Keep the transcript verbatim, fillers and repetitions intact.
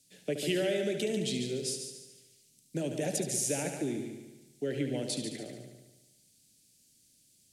Like, here I am again, Jesus. No, that's exactly where he wants you to come.